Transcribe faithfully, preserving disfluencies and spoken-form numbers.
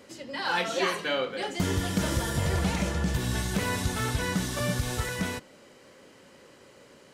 You should know. I should yeah. know this. No, this is like the letter.